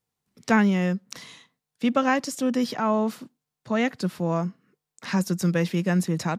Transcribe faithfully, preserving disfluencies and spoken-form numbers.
Daniel, wie bereitest du dich auf Projekte vor? Hast du zum Beispiel ganz viel